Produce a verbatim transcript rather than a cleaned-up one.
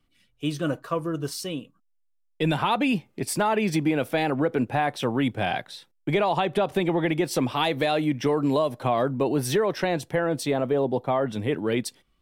He's going to cover the seam. In the hobby, it's not easy being a fan of ripping packs or repacks. We get all hyped up thinking we're going to get some high-value Jordan Love card, but with zero transparency on available cards and hit rates,